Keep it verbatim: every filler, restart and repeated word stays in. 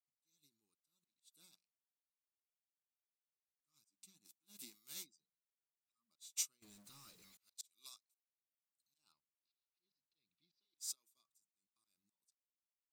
getting more done each day. Guys, again, it's bloody amazing how much training and diet impacts your life. Now, here's the thing. If you set yourself up to think, I am not